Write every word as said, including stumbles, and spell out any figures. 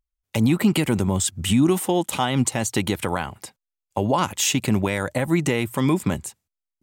And you can get her the most beautiful time-tested gift around, a watch she can wear every day for movement.